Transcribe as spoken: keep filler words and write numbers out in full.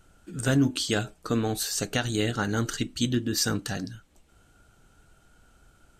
Vanoukia commence sa carrière à l'Intrépide de Sainte-Anne.